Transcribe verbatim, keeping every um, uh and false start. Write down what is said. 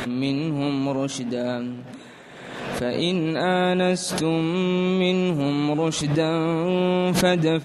منهم رشدا فإن آنستم منهم رشدا فادفعوا